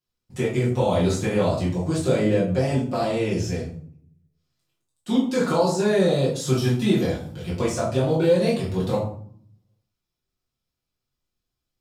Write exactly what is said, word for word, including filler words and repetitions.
Te- E poi lo stereotipo, questo è il bel paese. Tutte cose soggettive, perché poi sappiamo bene che purtroppo